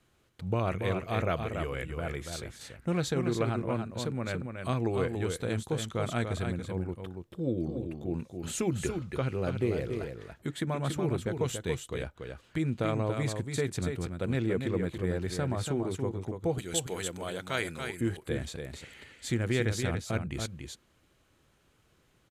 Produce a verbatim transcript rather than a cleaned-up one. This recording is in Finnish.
Bahr el Arab-joen välissä. Noilla seudullahan on semmoinen alue, josta en koskaan aikaisemmin ollut kuullut, kuin Sud kahdella D:llä. Yksi maailman suurimpia kosteikkoja. Pinta-ala on viisikymmentäseitsemäntuhatta neliökilometriä, eli sama suuruusluokka kuin Pohjois-Pohjanmaa ja Kainuu yhteensä. Siinä vieressä on Addis.